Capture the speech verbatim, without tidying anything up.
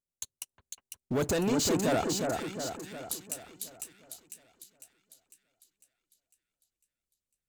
Watannin shekara.